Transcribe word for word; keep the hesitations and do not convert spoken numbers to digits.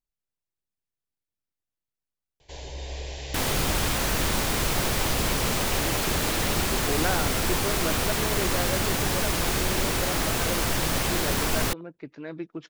बोला कि कोई मतलब नहीं रह जाएगा कि तेरा मन नहीं है, तेरा पता है कि लगेगा तो मैं कितने भी कुछ